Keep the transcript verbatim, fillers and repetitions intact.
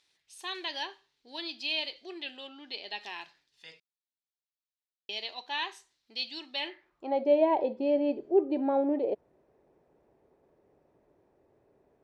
Sandaga woni jeere ɓurde lollude e Dakar. Jeere Okas nde Jurbel ina jeeya e jeereji ɓurɗi mawnude e